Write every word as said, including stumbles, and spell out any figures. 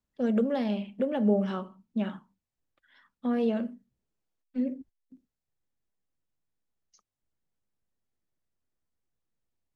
Thôi đúng là đúng là buồn thật nhờ. Thôi giờ ừ,